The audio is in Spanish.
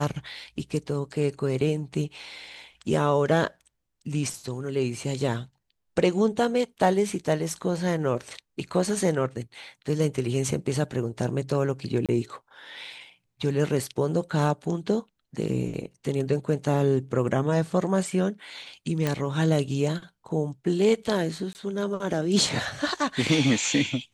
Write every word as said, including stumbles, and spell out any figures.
y que todo quede coherente. Y ahora, listo, uno le dice allá, pregúntame tales y tales cosas en orden y cosas en orden. Entonces la inteligencia empieza a preguntarme todo lo que yo le digo. Yo le respondo cada punto de, teniendo en cuenta el programa de formación y me arroja la guía completa. Eso es una maravilla. Sí.